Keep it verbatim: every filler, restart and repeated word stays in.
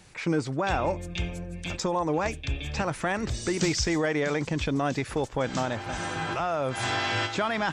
Action as well. That's all on the way. Tell a friend. B B C Radio Lincolnshire ninety-four point nine F M. Love. Johnny Mathis.